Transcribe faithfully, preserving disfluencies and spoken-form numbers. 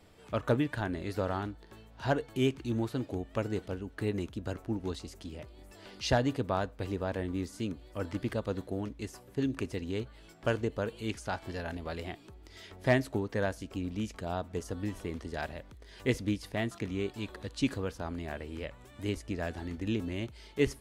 और कबीर खान ने इस दौरान हर एक इमोशन को पर्दे पर उकेरने की भरपूर कोशिश की है। शादी के बाद पहली बार रणवीर सिंह और दीपिका पादुकोण इस फिल्म के जरिए पर्दे पर एक साथ नजर आने वाले हैं। फैंस को तिरासी की रिलीज का बेसब्री से इंतजार है। इस बीच फैंस के लिए एक अच्छी खबर सामने आ रही है। देश की राजधानी दिल्ली में इस